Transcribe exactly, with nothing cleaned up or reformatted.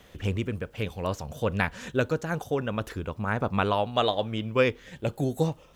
เพลงที่เป็นแบบเพลงของเราสองคนนะแล้วก็จ้างคนนะมาถือดอกไม้แบบมาล้อมมาล้อมมินเว้ยแล้วกูก็